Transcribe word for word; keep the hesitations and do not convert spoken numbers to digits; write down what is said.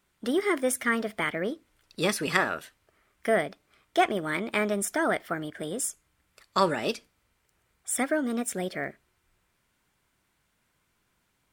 Do you have this kind of battery? Yes, we have. Good. Get me one and install it for me, please. All right. Several minutes later.